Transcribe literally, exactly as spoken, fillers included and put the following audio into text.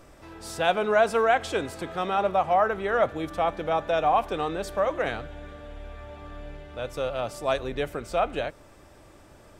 Seven resurrections to come out of the heart of Europe. We've talked about that often on this program. That's a, a slightly different subject.